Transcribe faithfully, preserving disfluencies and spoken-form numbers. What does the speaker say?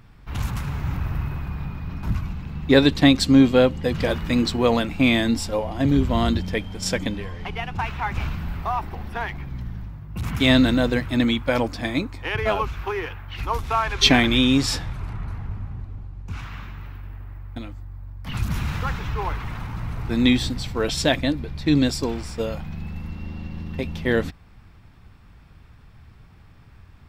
The other tanks move up. They've got things well in hand, so I move on to take the secondary. Identify target. Hostile tank. Again, another enemy battle tank. Area uh, looks cleared. No sign of Chinese. Kind of the nuisance for a second, but two missiles uh, take care of